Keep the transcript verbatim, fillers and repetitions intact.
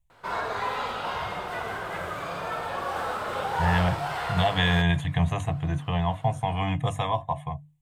Et ouais. Non, mais les trucs comme ça, ça peut détruire une enfance, on veut même pas savoir parfois.